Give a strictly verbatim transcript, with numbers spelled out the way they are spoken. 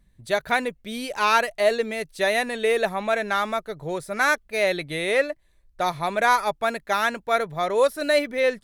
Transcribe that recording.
जखन पी.आर.एल.मे चयन लेल हमर नामक घोषणा कयल गेल तऽ हमरा अपन कान पर भरोस नहि भेल।